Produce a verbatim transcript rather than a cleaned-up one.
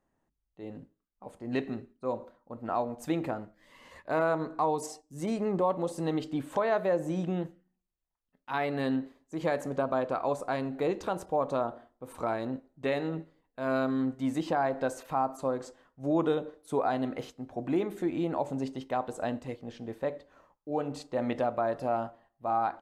den, auf den Lippen. So, und ein Augenzwinkern. Ähm, aus Siegen, dort musste nämlich die Feuerwehr Siegen einen Sicherheitsmitarbeiter aus einem Geldtransporter befreien, denn ähm, die Sicherheit des Fahrzeugs wurde zu einem echten Problem für ihn. Offensichtlich gab es einen technischen Defekt und der Mitarbeiter war